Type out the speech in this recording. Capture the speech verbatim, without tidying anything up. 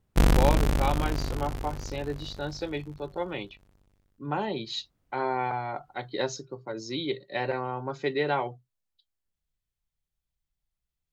polo e tal, mas uma faixinha da distância mesmo totalmente. Mas a, a, essa que eu fazia era uma federal.